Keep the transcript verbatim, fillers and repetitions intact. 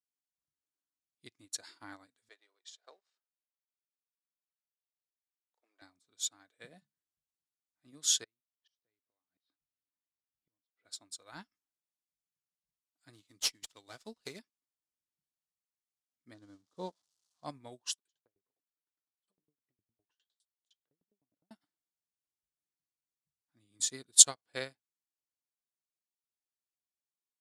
You'd need to highlight the video itself, come down to the side here, and you'll see stabilize. You want to press onto that, and you can choose the level here, minimum cut, or most stable. Like that. And you can see at the top here,